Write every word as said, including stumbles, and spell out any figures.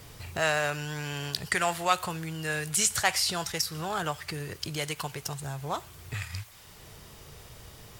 euh, que l'on voit comme une distraction très souvent, alors qu'il y a des compétences à avoir.